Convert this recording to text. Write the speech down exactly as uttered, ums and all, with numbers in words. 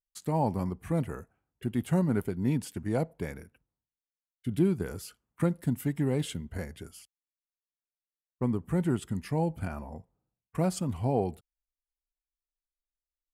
installed on the printer to determine if it needs to be updated. To do this, print configuration pages. From the printer's control panel, press and hold